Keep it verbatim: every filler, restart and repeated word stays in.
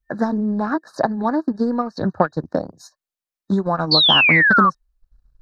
The next and one of the most important things you want to look at when you're picking this